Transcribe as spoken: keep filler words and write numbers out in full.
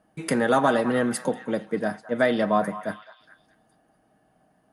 Kõik enne lavale minemist kokku leppida ja välja vaadata.